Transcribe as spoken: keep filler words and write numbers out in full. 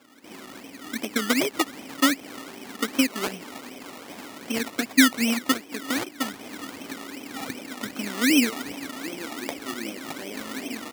Так и давайте посветлее. И вот посмотрим на костью карты, как она выглядит.